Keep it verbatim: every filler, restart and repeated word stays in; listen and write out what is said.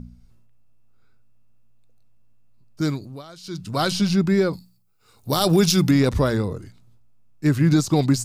then why should why should you be a why would you be a priority if you're just gonna be